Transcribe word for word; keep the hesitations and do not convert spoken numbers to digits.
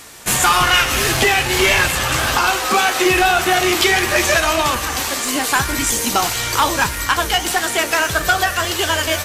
Seorang Genius Al-Badiro dari Gen Pixel Allah. Tersisa satu di sisi bawah. Aura, akankah bisa nge-save karakter Zelda kali ini dengan